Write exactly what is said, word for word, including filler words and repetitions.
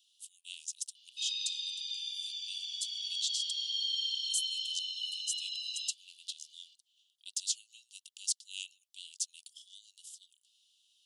four days as to whether she'll take the delivery made into an edged stone, as thick as a walking staple and twenty inches long. I determined that the best plan would be to make a hole in the floor.